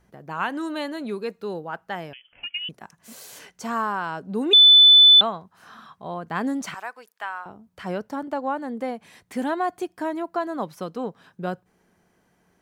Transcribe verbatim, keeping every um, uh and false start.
나눔에는 요게 또 왔다예요. 자, 노미 어, 나는 잘하고 있다. 다이어트 한다고 하는데 드라마틱한 효과는 없어도 몇